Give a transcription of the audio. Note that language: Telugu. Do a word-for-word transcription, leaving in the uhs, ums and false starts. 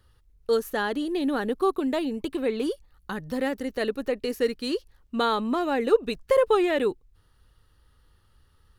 ఓసారి నేను అనుకోకుండా ఇంటికి వెళ్లి, అర్ధరాత్రి తలుపు తట్టేసరికి మా అమ్మ వాళ్ళు బిత్తరపోయారు.